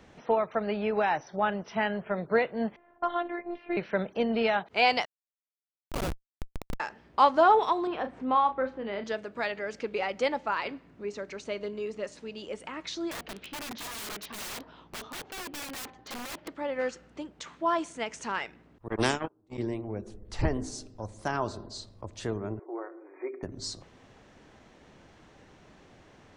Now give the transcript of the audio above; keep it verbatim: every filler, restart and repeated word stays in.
four from the U S, one ten from Britain, one hundred three from India, and although only a small percentage of the predators could be identified, researchers say the news that Sweetie is actually a computer-generated child will hopefully be enough to make the predators think twice next time. We're now dealing with tens of thousands of children who are victims